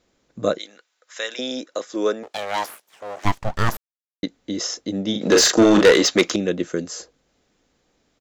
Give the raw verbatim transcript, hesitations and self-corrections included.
but in fairly affluent areas, you have to ask, it is indeed the school that is making the difference.